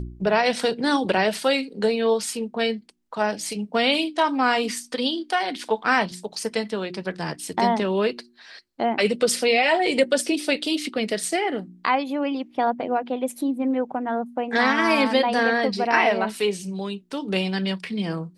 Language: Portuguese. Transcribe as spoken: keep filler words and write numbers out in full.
Braia foi. Não, o Braia foi, ganhou cinquenta qua- cinquenta mais trinta ele ficou. Ah, ele ficou com setenta e oito é verdade. setenta É, e oito é. Aí depois foi ela, e depois quem foi? Quem ficou em terceiro? A Julie, porque ela pegou aqueles quinze mil quando ela foi Ah, é na, na ilha com o verdade. Ah, ela Brian. fez muito bem, na minha opinião.